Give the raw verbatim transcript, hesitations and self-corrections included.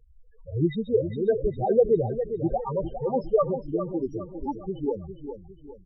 আমার সমস্যা পূরণ করেছেন, খুব খুশি আমি।